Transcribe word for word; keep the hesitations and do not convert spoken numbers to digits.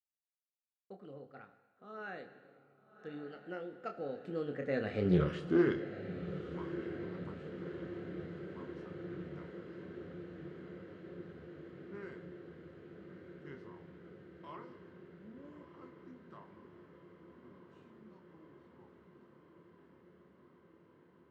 奥の方から「はーい」というな、なんかこう気の抜けたような返事をして、